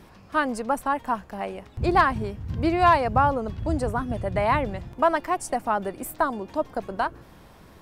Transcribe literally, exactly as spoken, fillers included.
Hancı basar kahkahayı. İlahi, bir rüyaya bağlanıp bunca zahmete değer mi? Bana kaç defadır İstanbul Topkapı'da